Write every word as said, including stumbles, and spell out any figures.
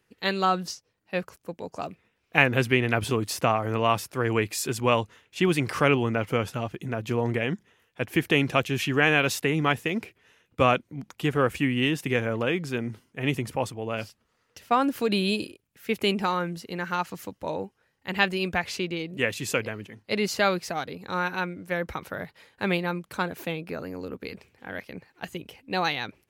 and loves her football club. And has been an absolute star in the last three weeks as well. She was incredible in that first half in that Geelong game. Had fifteen touches. She ran out of steam, I think. But give her a few years to get her legs and anything's possible there. To find the footy fifteen times in a half of football and have the impact she did. Yeah, she's so damaging. It is so exciting. I, I'm very pumped for her. I mean, I'm kind of fangirling a little bit, I reckon. I think. No, I am.